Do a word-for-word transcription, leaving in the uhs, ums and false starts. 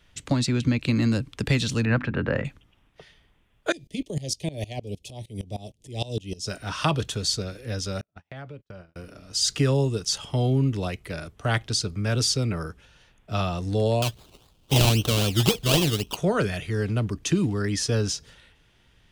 points he was making in the, the pages leading up to today. Pieper has kind of a habit of talking about theology as a, a habitus, uh, as a, a habit, a, a skill that's honed like a practice of medicine or uh, law. And uh, we get right into the core of that here in number two, where he says,